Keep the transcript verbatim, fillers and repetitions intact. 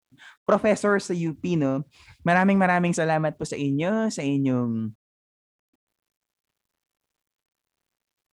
professor sa U P, no? Maraming maraming salamat po sa inyo, sa inyong